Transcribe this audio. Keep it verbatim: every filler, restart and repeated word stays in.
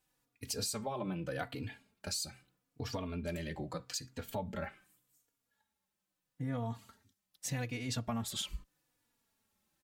itse asiassa valmentajakin tässä. Uusi valmentaja neljä kuukautta sitten, Fabre. Joo, sielläkin iso panostus.